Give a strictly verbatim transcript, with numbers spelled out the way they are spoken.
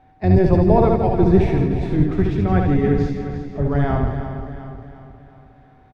And there's a lot of opposition to Christian ideas around